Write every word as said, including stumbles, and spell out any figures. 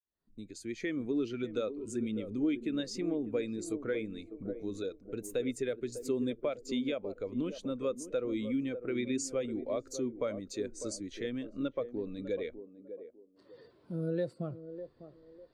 С вещами выложили дату, заменив двойки на символ войны с Украиной, букву Z. Представители оппозиционной партии «Яблоко» в ночь на двадцать второе июня провели свою акцию памяти со свечами на Поклонной горе. Лев Марк.